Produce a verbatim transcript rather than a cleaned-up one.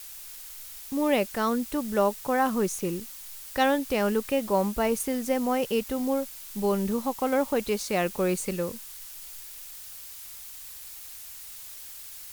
মোৰ একাউণ্টটো ব্লক কৰা হৈছিল কাৰণ তেওঁলোকে গম পাইছিল যে মই এইটো মোৰ বন্ধুসকলৰ সৈতে শ্বেয়াৰ কৰিছিলোঁ।